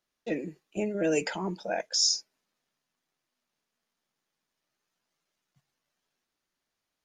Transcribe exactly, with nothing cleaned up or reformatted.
in really complex.